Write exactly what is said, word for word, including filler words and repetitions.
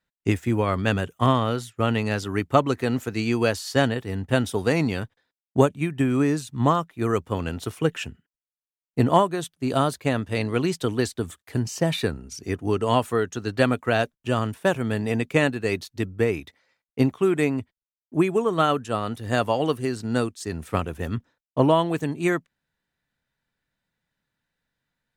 If you are Mehmet Oz running as a Republican for the U S Senate in Pennsylvania, what you do is mock your opponent's affliction. In August, the Oz campaign released a list of concessions it would offer to the Democrat John Fetterman in a candidate's debate, including, "We will allow John to have all of his notes in front of him, along with an ear